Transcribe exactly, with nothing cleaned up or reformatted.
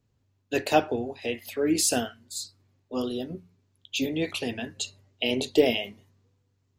The couple had three sons: William, Junior Clement, and Dan.